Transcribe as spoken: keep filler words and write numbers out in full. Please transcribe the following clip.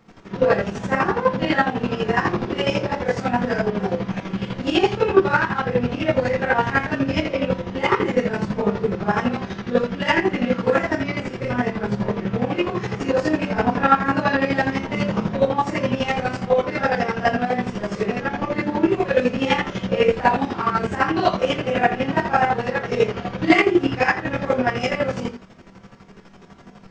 dualizado de la movilidad de las personas de la comunidad. Y esto nos va a permitir poder trabajar también en los planes de transporte urbano, los planes de mejora también del sistema de transporte público, situación que estamos trabajando paralelamente cómo sería el transporte para levantar nuevas licitaciones de transporte público, pero hoy día eh, estamos avanzando en herramientas para poder eh, planificar de mejor manera los